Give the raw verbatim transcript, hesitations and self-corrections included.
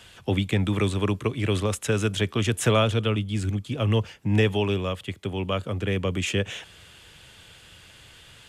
O víkendu v rozhovoru pro iRozhlas tečka cé zet řekl, že celá řada lidí z hnutí ANO nevolila v těchto volbách Andreje Babiše.